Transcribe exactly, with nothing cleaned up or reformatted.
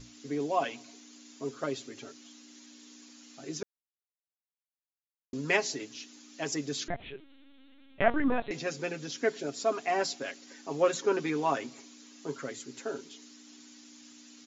to be like when Christ returns. Uh, it's a message as a description. Every message has been a description of some aspect of what it's going to be like when Christ returns.